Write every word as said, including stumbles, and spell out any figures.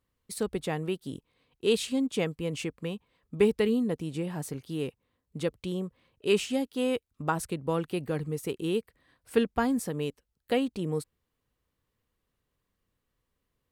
سو پچانوے کی Asian champion شپ میں بہترین نتیجے حاصل کیے جب ٹیم ایشیا کے باسکٹ بال کے گڑھ میں سے ایک فلپائن سمیت کئی ٹیموں